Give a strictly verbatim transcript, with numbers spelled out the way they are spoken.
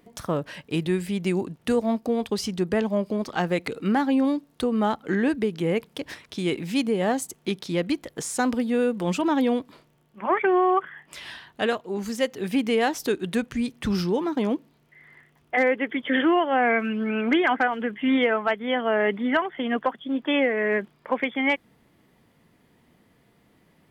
et de vidéos, de rencontres aussi, de belles rencontres avec Marion Thomas Lebéguec, qui est vidéaste et qui habite Saint-Brieuc. Bonjour Marion. Bonjour. Alors, vous êtes vidéaste depuis toujours, Marion ? Euh, depuis toujours, euh, oui, enfin depuis, on va dire, euh, dix ans, c'est une opportunité euh, professionnelle.